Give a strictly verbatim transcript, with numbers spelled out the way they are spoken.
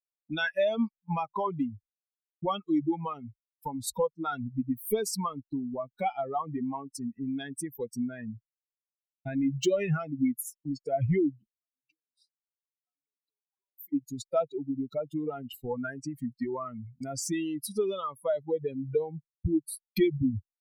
Na M. Macaulay, one Oyibo man from Scotland, be the first man to waka around the mountain in nineteen forty-nine, and he joined hand with Mister Hugh to start Obudu Cattle Ranch for nineteen fifty-one. Na since two thousand five wey dem don put cable